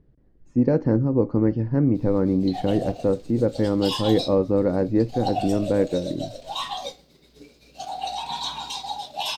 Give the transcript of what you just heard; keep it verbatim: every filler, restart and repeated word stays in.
زیرا تنها با کمک هم میتوانیم ریشه‌های اساسی و پیامدهای آزار و اذیت را از میان برداریم.